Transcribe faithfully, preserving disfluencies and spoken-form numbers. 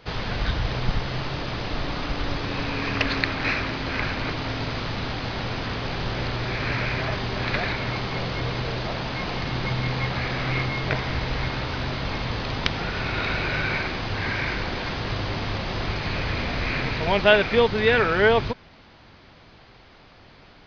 One side of the field to the other, real quick.